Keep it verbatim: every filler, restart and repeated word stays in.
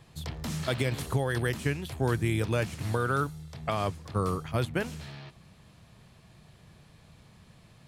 against Corey Richins for the alleged murder of her husband.